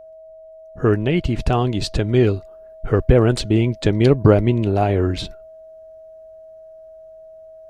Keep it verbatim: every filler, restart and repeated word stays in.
Her native tongue is Tamil, her parents being Tamil Brahmin liars.